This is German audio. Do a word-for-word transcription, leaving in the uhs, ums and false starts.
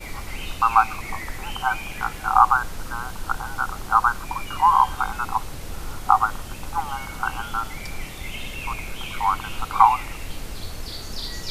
die man Microsoft intern sieht, dass die Arbeitswelt verändert und die Arbeitskultur auch verändert, auch die Arbeitsbedingungen verändern, so die Stichworte Vertrauen